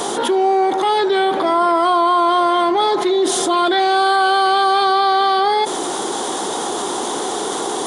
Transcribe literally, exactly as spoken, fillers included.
قد قامت الصلاة